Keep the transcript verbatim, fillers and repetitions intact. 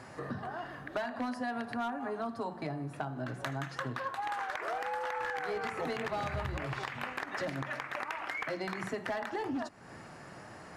Ben konservatuvar ve nota okuyan insanlara sanatçılarım. Gerisi beni bağlamıyor canım. Hele lise terkler hiç